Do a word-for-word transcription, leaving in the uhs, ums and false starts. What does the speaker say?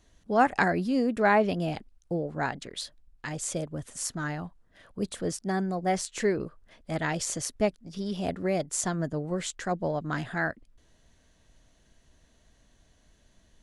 "What are you driving at, Old Rogers?" I said with a smile, which was none the less true that I suspected he had read some of the worst trouble of my heart.